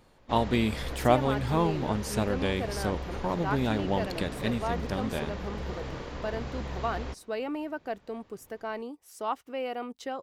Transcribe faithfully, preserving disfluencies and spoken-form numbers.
I'll be traveling home on Saturday, so probably I won't get anything done then. परन्तु भवान् स्वयमेव कर्तुं पुस्तकानि, साफ्ट्वेयरं च